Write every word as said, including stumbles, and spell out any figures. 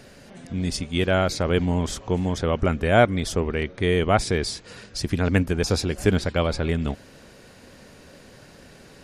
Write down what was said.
Ni siquiera sabemos cómo se va a plantear ni sobre qué bases, si finalmente de esas elecciones acaba saliendo